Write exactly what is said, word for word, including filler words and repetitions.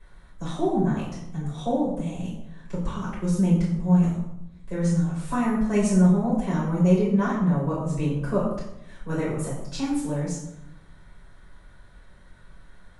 The whole night and the whole day the pot was made to boil. There was not a fireplace in the whole town where they did not know what was being cooked, whether it was at the chancellor's